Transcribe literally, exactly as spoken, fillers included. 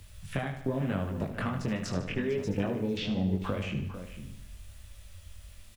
Fact well known that continents are periods of elevation and depression.